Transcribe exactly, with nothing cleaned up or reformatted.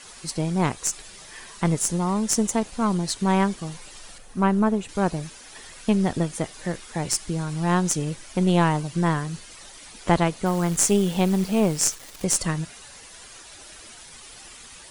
Tuesday next, and it's long since I promised my uncle, my mother's brother, him that lives at Kirkchrist beyond Ramsey in the Isle of Man, that I'd go and see him and his this time.